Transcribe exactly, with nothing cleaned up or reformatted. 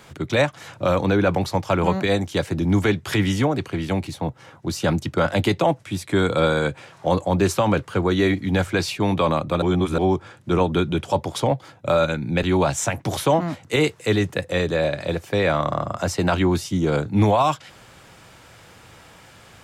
un peu clair. Euh, on a eu la Banque Centrale Européenne mmh. qui a fait de nouvelles prévisions, des prévisions qui sont aussi un petit peu inquiétantes, puisque euh, en, en décembre, elle prévoyait une inflation dans la, dans la zone euro de l'ordre de, de trois pour cent, euh, Médio à cinq pour cent, mmh. et elle, est, elle, elle fait un, un scénario aussi euh, noir.